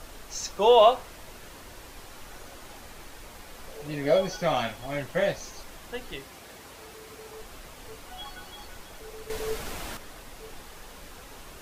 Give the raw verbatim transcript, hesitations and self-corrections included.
Score. You need to go this time. I'm impressed. Thank you.